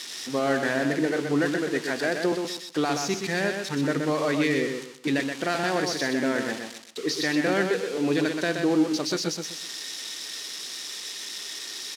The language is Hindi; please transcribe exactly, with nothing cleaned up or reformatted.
बर्ड है, लेकिन अगर बुलेट में देखा जाए तो क्लासिक है, थंडरबर्ड, ये इलेक्ट्रा है और स्टैंडर्ड है। तो स्टैंडर्ड मुझे लगता है दो सबसे